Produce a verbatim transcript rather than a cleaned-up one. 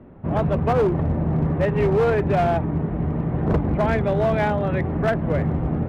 on the boat than you would uh, trying the Long Island Expressway.